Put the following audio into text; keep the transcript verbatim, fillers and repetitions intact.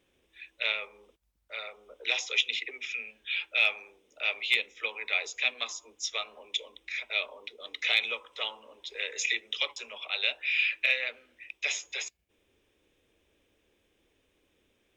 ähm, ähm, lasst euch nicht impfen, ähm, ähm, hier in Florida ist kein Maskenzwang und, und, äh, und, und kein Lockdown und äh, es leben trotzdem noch alle. Ähm, das, das